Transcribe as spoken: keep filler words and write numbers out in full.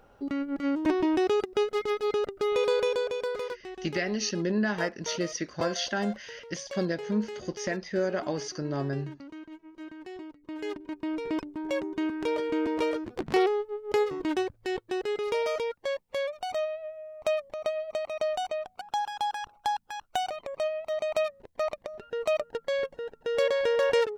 Die dänische Minderheit in Schleswig-Holstein ist von der fünf Prozent Hürde ausgenommen.